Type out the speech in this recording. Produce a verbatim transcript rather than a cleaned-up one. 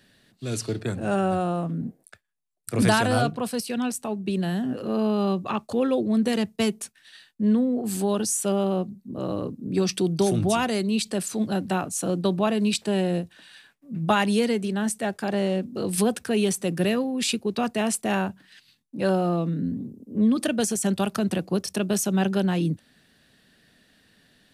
La Scorpion. Uh, profesional? Dar profesional stau bine. Uh, acolo unde, repet, nu vor să, uh, eu știu, doboare funcții. niște func- da, să doboare niște bariere din astea care văd că este greu și cu toate astea uh, nu trebuie să se întoarcă în trecut, trebuie să meargă înainte.